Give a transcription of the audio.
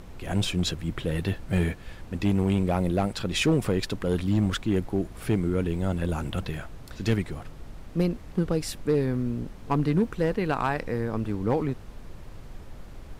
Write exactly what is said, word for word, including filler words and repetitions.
gerne synes, at vi er platte. Øh, men det er nu engang en lang tradition for Ekstra Bladet lige måske at gå fem øre længere end alle andre der. Så det har vi gjort. Men Knud Brix, øh, om det er nu platte eller ej, øh, om det er ulovligt,